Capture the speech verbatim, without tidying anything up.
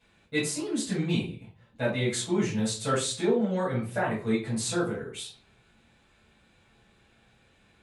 It seems to me that the exclusionists are still more emphatically conservators.